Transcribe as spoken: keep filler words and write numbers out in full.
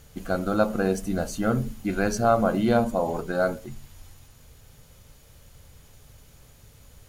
explicando la predestinación y reza a María a favor de Dante.